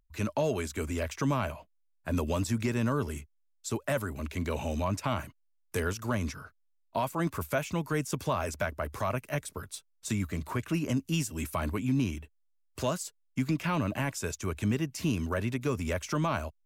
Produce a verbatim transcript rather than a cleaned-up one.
can always go the extra mile, and the ones who get in early so everyone can go home on time. There's Grainger, offering professional-grade supplies backed by product experts so you can quickly and easily find what you need. Plus, you can count on access to a committed team ready to go the extra mile